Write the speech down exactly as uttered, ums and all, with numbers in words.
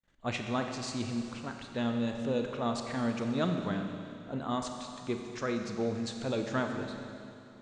I should like to see him clapped down in a third-class carriage on the Underground and asked to give the trades of all his fellow travellers.